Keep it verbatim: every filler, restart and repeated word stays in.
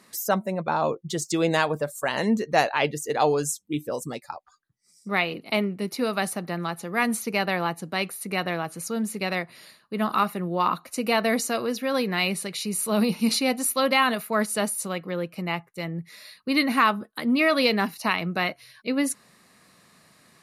something about just doing that with a friend that I just, it always refills my cup. Right. And the two of us have done lots of runs together, lots of bikes together, lots of swims together. We don't often walk together. So it was really nice. Like she's slowing, she had to slow down. It forced us to like really connect. And we didn't have nearly enough time, but it was